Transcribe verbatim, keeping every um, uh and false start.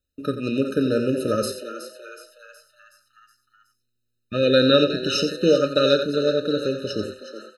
ممكن نعمله في العسل. اه لان انا كنت شفته وعدى عليا كذا مره كده فقلت اشوفه.